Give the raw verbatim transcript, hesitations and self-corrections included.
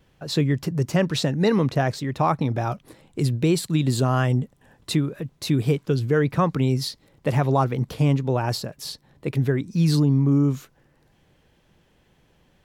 So your t- the ten percent minimum tax that you're talking about is basically designed to uh, to hit those very companies that have a lot of intangible assets that can very easily move